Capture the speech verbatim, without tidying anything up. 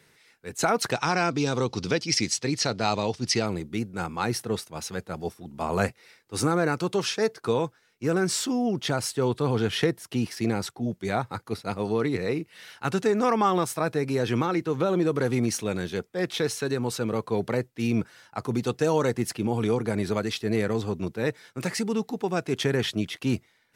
Veď Saudská Arábia v roku dvetisíctridsať dáva oficiálny bid na majstrovstvá sveta vo futbale. To znamená, toto všetko je len súčasťou toho, že všetkých si nás kúpia, ako sa hovorí, hej. A toto je normálna stratégia, že mali to veľmi dobre vymyslené, že päť, šesť, sedem, osem rokov predtým, ako by to teoreticky mohli organizovať, ešte nie je rozhodnuté, no tak si budú kupovať tie čerešničky.